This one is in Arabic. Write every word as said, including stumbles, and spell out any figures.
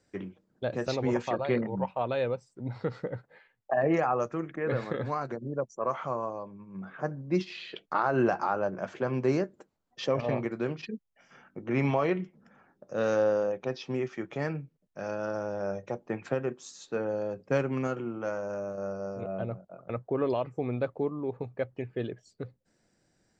لا استنى، كشمير بالراحة عليا شوكان. بالراحة عليا بس. هي على طول كده مجموعة جميلة بصراحة، محدش علق على الأفلام ديت. شاوشنج اه. ريديمشن، جرين مايل، كاتش مي اف يو كان، كابتن فيليبس، تيرمينال. انا انا كل اللي عارفه من ده كله كابتن فيليبس.